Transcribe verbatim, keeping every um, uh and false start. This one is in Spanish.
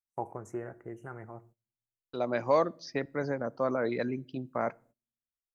¿O considera que es la mejor? La mejor siempre será toda la vida Linkin Park.